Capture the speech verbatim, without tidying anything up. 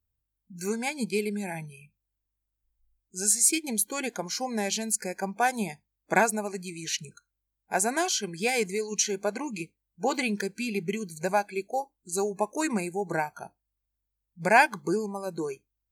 Двумя неделями ранее. За соседним столиком шумная женская компания праздновала девичник, а за нашим я и две лучшие подруги бодренько пили брют вдова Клико за упокой моего брака. Брак был молодой,